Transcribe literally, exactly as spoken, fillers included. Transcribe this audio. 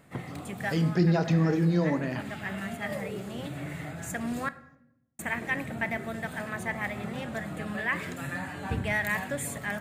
juga è impegnato in una riunione. Pondok Al-Mazhar hari ini semua serahkan kepada Pondok Al-Mazhar hari ini berjumlah tiga ratus